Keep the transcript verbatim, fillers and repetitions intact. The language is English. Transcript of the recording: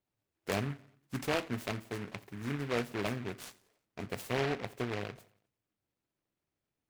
Then he taught me something of the universal language and the soul of the world.